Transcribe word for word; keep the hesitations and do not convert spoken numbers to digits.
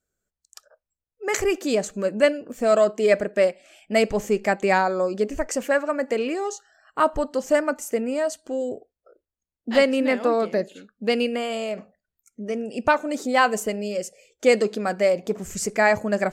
Μέχρι εκεί, ας πούμε. Δεν θεωρώ ότι έπρεπε να υποθεί κάτι άλλο, γιατί θα ξεφεύγαμε τελείως από το θέμα της ταινίας που δεν Άχι, είναι ναι, το okay, τέτοιο. Okay. Δεν είναι... Δεν... Υπάρχουν χιλιάδες ταινίες και ντοκιμαντέρ και που φυσικά έχουν γραφτεί